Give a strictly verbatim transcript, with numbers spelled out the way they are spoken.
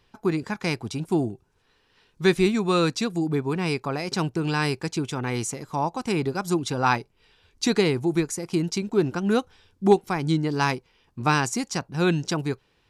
quy định khắt khe của chính phủ. Về phía Uber, trước vụ bê bối này, có lẽ trong tương lai các chiêu trò này sẽ khó có thể được áp dụng trở lại. Chưa kể vụ việc sẽ khiến chính quyền các nước buộc phải nhìn nhận lại và siết chặt hơn trong việc